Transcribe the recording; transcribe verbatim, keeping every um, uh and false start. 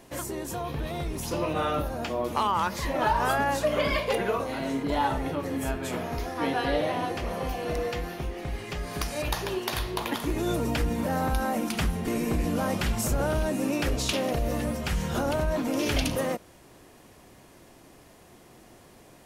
Aw, shit. And yeah, we hope you have a great day. You and I be like sunny and share honey.